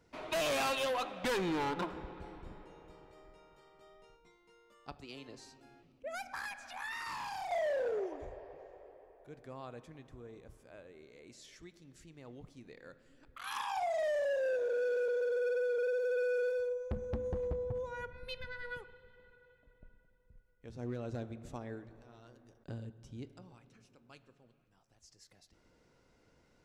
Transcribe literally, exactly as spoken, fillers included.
Bang! Eu ganhando. Up the anus. Good God, I turned into a, a, a shrieking female Wookiee there. Yes, I realize I've been fired. Uh, uh, do you, oh, I touched the microphone with my mouth. That's disgusting.